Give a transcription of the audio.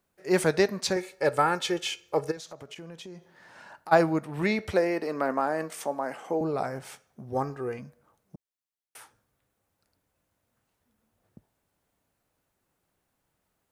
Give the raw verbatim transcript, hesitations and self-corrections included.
If I didn't take advantage of this opportunity, I would replay it in my mind for my whole life, wondering.